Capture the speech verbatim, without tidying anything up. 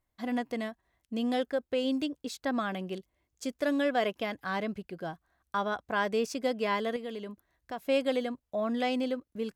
ഉദാഹരണത്തിന്, നിങ്ങൾക്ക് പെയിന്റിംഗ് ഇഷ്ടമാണെങ്കിൽ, ചിത്രങ്ങൾ വരയ്ക്കാൻ ആരംഭിക്കുക, അവ പ്രാദേശിക ഗാലറികളിലും കഫേകളിലും ഓൺലൈനിലും വിൽക്കാൻ തുടങ്ങുക.